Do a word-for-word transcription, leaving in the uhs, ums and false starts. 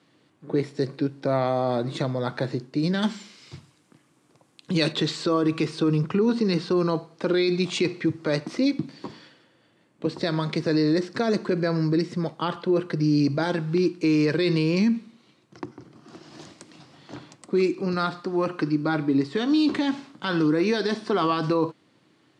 Questa è tutta, diciamo, la casettina. Gli accessori che sono inclusi ne sono tredici e più pezzi. Possiamo anche salire le scale. Qui abbiamo un bellissimo artwork di Barbie e René. Qui un artwork di Barbie e le sue amiche. Allora io adesso la vado